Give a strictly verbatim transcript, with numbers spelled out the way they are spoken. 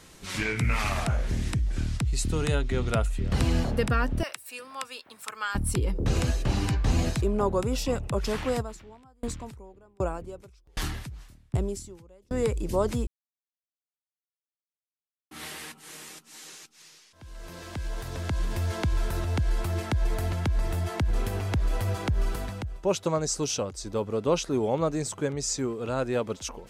Historija, geografija. Debate, filmovi, informacije. I mnogo više očekuje vas u omladinskom programu Radija Brčko. Emisiju uređuje i vodi Poštovani slušalci, dobrodošli u omladinsku emisiju Radija Brčko.